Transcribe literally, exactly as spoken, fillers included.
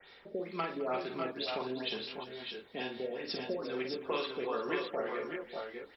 we might be off, it might be small inches. And uh, it's important that we get close to our real target.